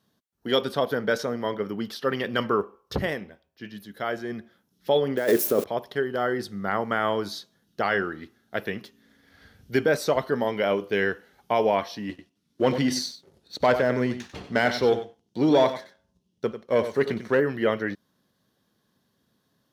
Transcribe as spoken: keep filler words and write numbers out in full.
We got the top ten best-selling manga of the week, starting at number ten, Jujutsu Kaisen. Following that, it's the Apothecary Diaries, Mao Mao's Diary, I think. The best soccer manga out there, Awashi, One Piece, Spy Family, Mashal, Blue Lock, the uh, freaking Prayer and Beyond.